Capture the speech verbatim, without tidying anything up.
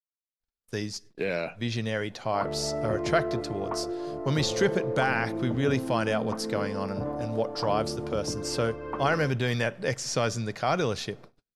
these yeah. visionary types are attracted towards. When we strip it back, we really find out what's going on and, and what drives the person. So I remember doing that exercise in the car dealership.